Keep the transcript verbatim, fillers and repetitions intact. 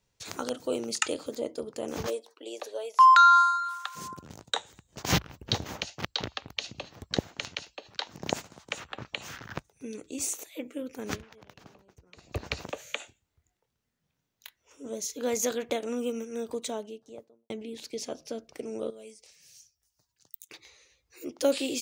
अगर कोई मिस्टेक हो जाए तो बताना गाइज, प्लीज़ गाइज। इस साइड पे बताना। वैसे गाइज अगर टेक्नो गेमर ने कुछ आगे किया तो मैं भी उसके साथ साथ करूँगा गाइज, ताकि